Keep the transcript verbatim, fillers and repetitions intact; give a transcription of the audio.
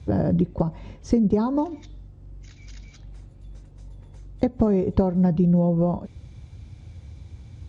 eh, di qua. Sentiamo e poi torna di nuovo.